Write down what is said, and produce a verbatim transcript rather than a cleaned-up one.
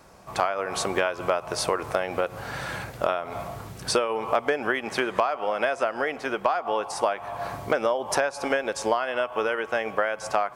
Tyler and some guys about this sort of thing, but um, so I've been reading through the Bible, and as I'm reading through the Bible, it's like, man, the Old Testament, it's lining up with everything Brad's talking